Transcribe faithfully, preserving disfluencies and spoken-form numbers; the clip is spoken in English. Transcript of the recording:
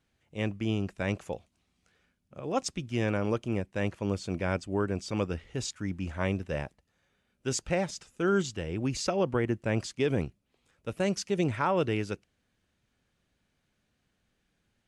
and being thankful. Uh, let's begin on looking at thankfulness in God's Word and some of the history behind that. This past Thursday, we celebrated Thanksgiving. The Thanksgiving holiday is a